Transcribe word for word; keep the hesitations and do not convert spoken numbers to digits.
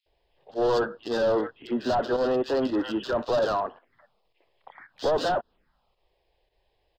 or, you know, he's not doing anything, you, you jump right on. Well, that